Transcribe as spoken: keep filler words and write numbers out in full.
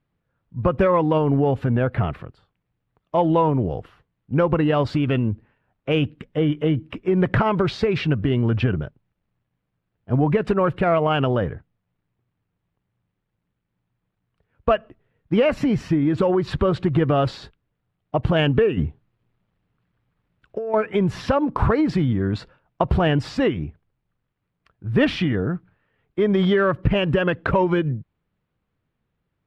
but they're a lone wolf in their conference. A lone wolf. Nobody else even a, a, a, in the conversation of being legitimate. And we'll get to North Carolina later. But the S E C is always supposed to give us a plan B. Or in some crazy years, a plan C. This year, in the year of pandemic COVID